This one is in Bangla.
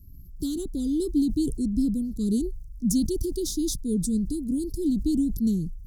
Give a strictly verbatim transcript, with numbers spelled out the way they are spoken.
তারা পল্লব লিপির উদ্ভাবন করেন, যেটি থেকে শেষ পর্যন্ত গ্রন্থলিপি রূপ নেয়।